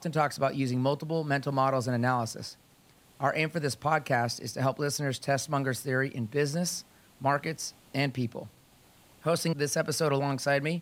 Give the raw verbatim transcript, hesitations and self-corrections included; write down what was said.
talks about using multiple mental models and analysis. Our aim for this podcast is to help listeners test Munger's theory in business, markets, and people. Hosting this episode alongside me